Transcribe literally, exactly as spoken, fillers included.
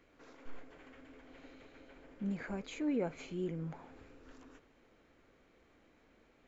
не хочу я фильм